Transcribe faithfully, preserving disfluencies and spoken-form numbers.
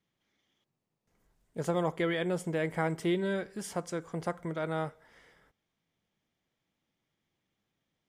Jetzt haben wir noch Gary Anderson, der in Quarantäne ist, hatte Kontakt mit einer